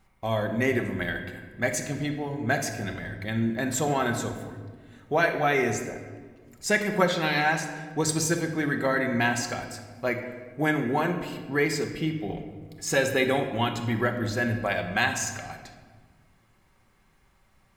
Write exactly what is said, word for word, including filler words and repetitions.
are Native American, Mexican people, Mexican American, and, and so on and so forth. Why, why is that? Second question I asked was specifically regarding mascots. Like when one p- race of people says they don't want to be represented by a mascot,